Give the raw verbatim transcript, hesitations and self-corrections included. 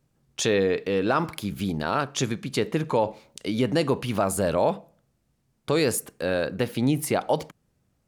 czy lampki wina, czy wypicie tylko jednego piwa zero, to jest e, definicja od